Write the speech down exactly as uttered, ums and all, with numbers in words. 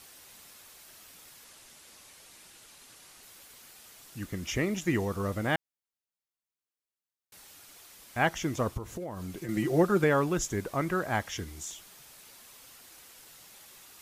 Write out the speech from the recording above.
You can change the order of an action. Actions are performed in the order they are listed under Actions.